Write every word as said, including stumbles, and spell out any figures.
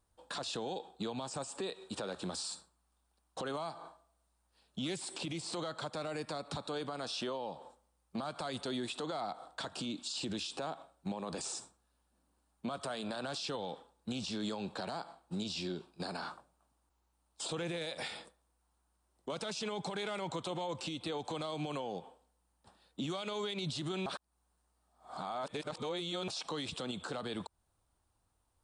箇所を読まさせていただきます。これはイエス・キリストが語られた例え話をマタイという人が書き記したものです。マタイなな章にじゅうよんからにじゅうなな。それで私のこれらの言葉を聞いて行う者を岩の上に自分のあでどういう賢い人に比べる